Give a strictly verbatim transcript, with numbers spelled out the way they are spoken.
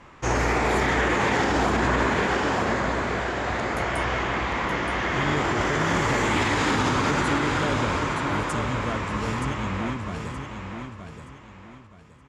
Ìbàdàn.